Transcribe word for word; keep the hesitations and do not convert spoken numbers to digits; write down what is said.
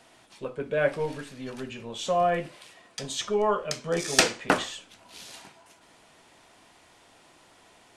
Flip it back over to the original side and score a breakaway piece.